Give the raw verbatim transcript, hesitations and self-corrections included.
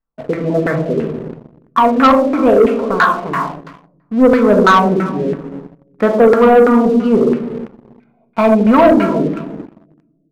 I hope today's podcast really reminded you that the world needs you and your needs